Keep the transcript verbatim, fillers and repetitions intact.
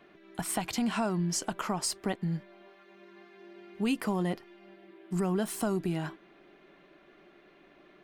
affecting homes across Britain. We call it rollophobia.